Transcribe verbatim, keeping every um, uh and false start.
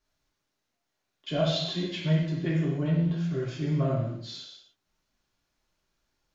Just teach me to be the wind for a few moments.